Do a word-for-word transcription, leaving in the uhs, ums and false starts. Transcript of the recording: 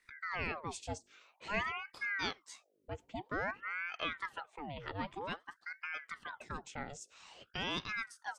I was just hanging out with people who are different from me, who like different cultures, and it's, it's